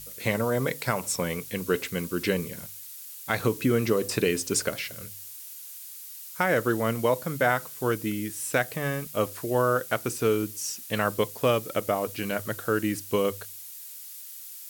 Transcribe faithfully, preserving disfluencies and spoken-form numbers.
of Panoramic Counseling in Richmond, Virginia. I hope you enjoyed today's discussion. Hi everyone, welcome back for the second of four episodes in our book club about Jennette McCurdy's book,